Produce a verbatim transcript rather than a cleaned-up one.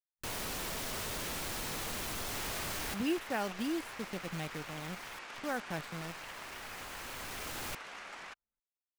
We sell these specific microphones to our customers.